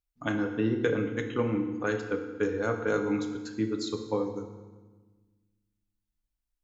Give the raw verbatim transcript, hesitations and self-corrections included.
eine rege Entwicklung im Bereich der Beherbergungsbetriebe zur Folge.